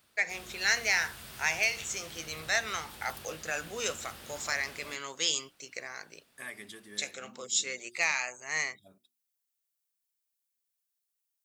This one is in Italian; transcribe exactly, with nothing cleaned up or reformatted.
Che in Finlandia a Helsinki d'inverno a- oltre al buio fa- può fare anche meno venti gradi, Eh, che è già cioè che diverso, è non puoi molto uscire di diverso. casa, eh. Esatto.